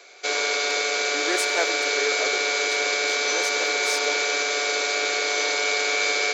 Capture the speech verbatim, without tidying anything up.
You risk having to bear other people's burdens. You risk having to step